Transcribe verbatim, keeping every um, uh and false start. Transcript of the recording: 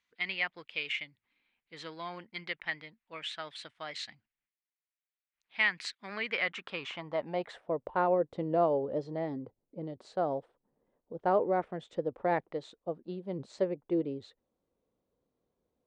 any application is alone independent or self-sufficing. Hence, only the education that makes for power to know as an end in itself, without reference to the practice of even civic duties,